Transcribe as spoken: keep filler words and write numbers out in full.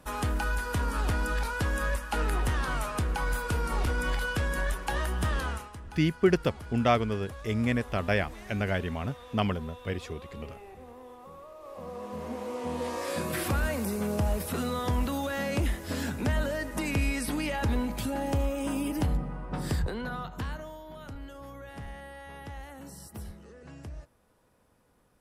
തീപിടുത്തം ഉണ്ടാകുന്നത് എങ്ങനെ തടയാം എന്ന കാര്യമാണ് നമ്മളിന്ന് പരിശോധിക്കുന്നത്.